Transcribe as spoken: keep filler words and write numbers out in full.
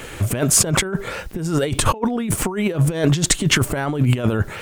Event Center. This is a totally free event just to get your family together